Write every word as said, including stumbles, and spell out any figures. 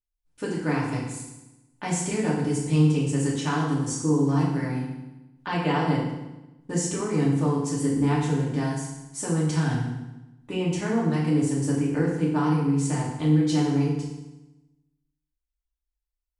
For the graphics. I stared up at his paintings as a child in the school library. I got it. The story unfolds as it naturally does, so in time. The internal mechanisms of the earthly body reset and regenerate.